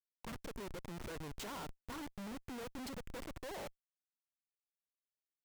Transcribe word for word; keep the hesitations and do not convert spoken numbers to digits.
possibly looking for a new job, but might be open to the perfect role.